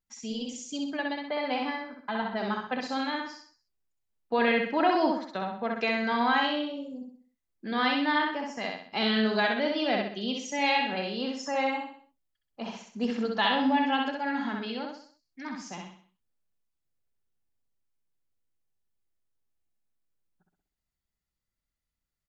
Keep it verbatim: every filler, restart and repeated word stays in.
Si simplemente dejan a las demás personas por el puro gusto, porque no hay, no hay nada que hacer. En lugar de divertirse, reírse, es disfrutar un buen rato con los amigos, no sé.